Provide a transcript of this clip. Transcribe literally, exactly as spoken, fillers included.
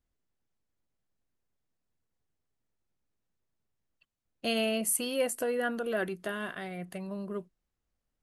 Eh, sí, estoy dándole ahorita, eh, tengo un grupo